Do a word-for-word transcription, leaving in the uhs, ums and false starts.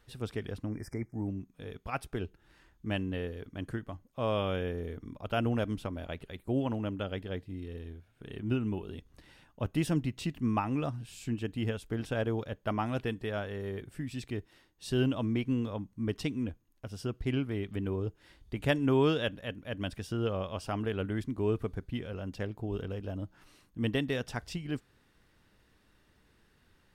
så forskellige sådan nogle escape room øh, brætspil, man, øh, man køber. Og, øh, og der er nogle af dem, som er rigtig, rigtig gode, og nogle af dem, der er rigtig, rigtig øh, middelmådige. Og det, som de tit mangler, synes jeg, de her spil, så er det jo, at der mangler den der øh, fysiske sidden og mikken og med tingene. Altså sidde og pille ved, ved noget. Det kan noget, at, at, at man skal sidde og, og samle eller løse en gåde på papir, eller en talkode, eller et eller andet. Men den der taktile